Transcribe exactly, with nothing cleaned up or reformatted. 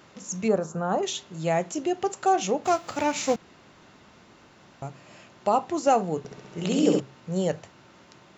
Сбер, знаешь, я тебе подскажу, как хорошо. Папу зовут Лил? Нет.